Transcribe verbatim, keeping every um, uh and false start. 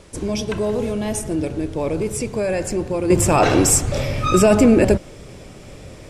Može da govori o nestandardnoj porodici koja je recimo porodica Adams. Zatim